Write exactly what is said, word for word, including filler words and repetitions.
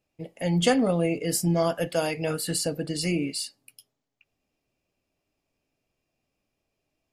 and generally is not a diagnosis of a disease.